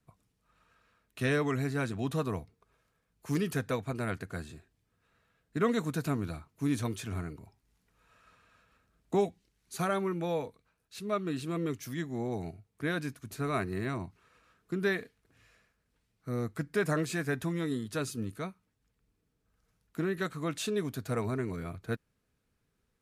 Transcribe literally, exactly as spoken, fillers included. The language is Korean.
개혁을 해제하지 못하도록 군이 됐다고 판단할 때까지. 이런 게 구태타입니다. 군이 정치를 하는 거. 꼭 사람을 뭐 십만 명, 이십만 명 죽이고 그래야지 구태타가 아니에요. 근데 어, 그때 당시에 대통령이 있지 않습니까? 그러니까 그걸 친위 구태타라고 하는 거예요. 대...